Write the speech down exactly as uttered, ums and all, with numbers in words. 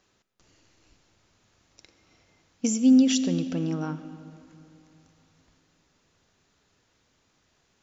Извини, что не поняла.